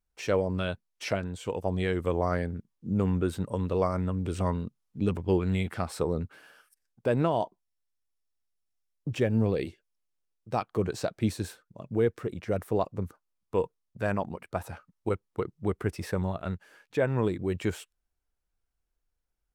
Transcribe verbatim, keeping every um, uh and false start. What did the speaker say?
show on the trends, sort of on the overlying numbers and underlying numbers on Liverpool and Newcastle, and they're not generally that good at set pieces. Like, we're pretty dreadful at them, but they're not much better. We're, we're we're pretty similar, and generally we're just